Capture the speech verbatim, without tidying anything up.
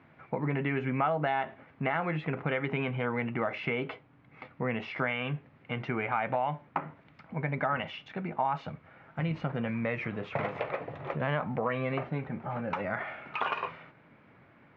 What we're going to do is we muddle that. Now we're just going to put everything in here. We're going to do our shake. We're going to strain into a highball. We're going to garnish. It's going to be awesome. I need something to measure this with. Did I not bring anything to... Oh, there they are.